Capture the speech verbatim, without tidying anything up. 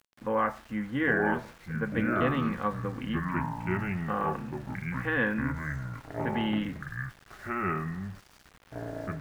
the last few years, the, the beginning years, of the week, the um, of the week tends to be tends